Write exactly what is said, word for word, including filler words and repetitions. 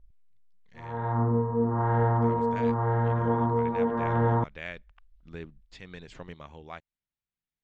And that was that. You know, like, I didn't have a dad at all. My dad lived ten minutes from me my whole life.